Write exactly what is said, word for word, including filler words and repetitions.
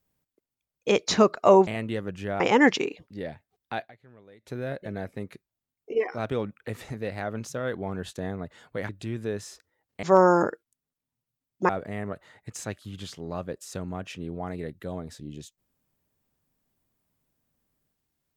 it took over and you have a job. My energy. Yeah, I, I can relate to that, and I think yeah. a lot of people, if they haven't started, will understand. Like, wait, I do this for my uh, and it's like you just love it so much, and you want to get it going, so you just